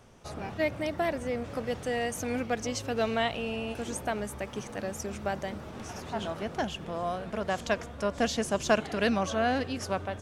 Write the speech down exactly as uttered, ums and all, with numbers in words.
Jak najbardziej. Kobiety są już bardziej świadome i korzystamy z takich teraz już badań. Panowie też, bo brodawczak to też jest obszar, który może ich złapać.